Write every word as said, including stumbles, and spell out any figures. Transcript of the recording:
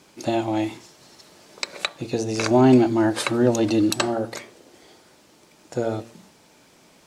that way, because these alignment marks really didn't work. The